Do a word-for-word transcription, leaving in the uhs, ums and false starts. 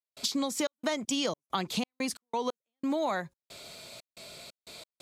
National sale event deals on Camrys, Corollas, and more.